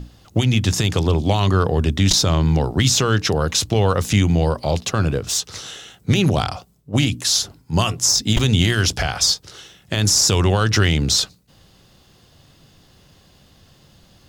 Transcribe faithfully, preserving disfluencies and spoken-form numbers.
we need to think a little longer or to do some more research or explore a few more alternatives. Meanwhile, weeks, months, even years pass, and so do our dreams.